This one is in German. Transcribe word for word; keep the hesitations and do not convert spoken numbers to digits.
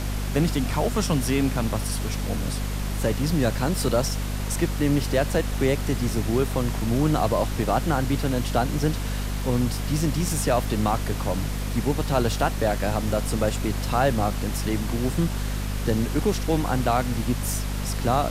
wenn ich den kaufe, schon sehen kann, was das für Strom ist? Seit diesem Jahr kannst du das. Es gibt nämlich derzeit Projekte, die sowohl von Kommunen, aber auch privaten Anbietern entstanden sind und die sind dieses Jahr auf den Markt gekommen. Die Wuppertaler Stadtwerke haben da zum Beispiel Talmarkt ins Leben gerufen, denn Ökostromanlagen, die gibt's, ist klar,